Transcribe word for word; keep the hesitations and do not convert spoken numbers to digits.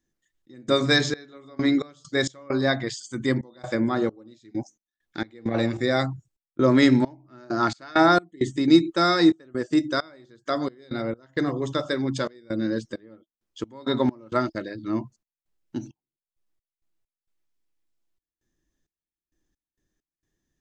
Y entonces eh, los domingos de sol, ya que es este tiempo que hace en mayo, buenísimo. Aquí en Valencia, lo mismo. eh, Asar, piscinita y cervecita, y se está muy bien. La verdad es que nos gusta hacer mucha vida en el exterior. Supongo que como Los Ángeles, ¿no?